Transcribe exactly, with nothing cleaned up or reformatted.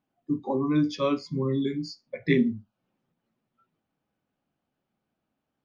to Colonel Charles Morelin's Attali.